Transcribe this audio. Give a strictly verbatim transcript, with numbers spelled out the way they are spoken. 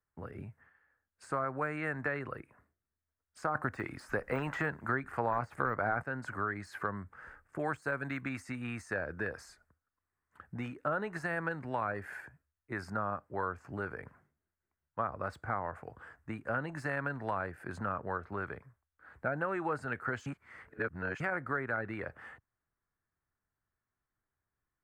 so I weigh in daily. Socrates, the ancient Greek philosopher of Athens, Greece, from four seventy B C E said this: "The unexamined life is not worth living." Wow, that's powerful. The unexamined life is not worth living. Now, I know he wasn't a Christian. He had a great idea.